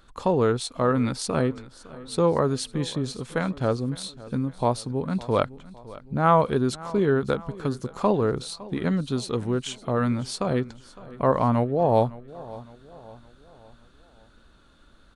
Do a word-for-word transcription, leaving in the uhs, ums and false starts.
colors are in the sight, so are the species of phantasms in the possible intellect. Now it is clear that because the colors, the images of which are in the sight, are on a wall,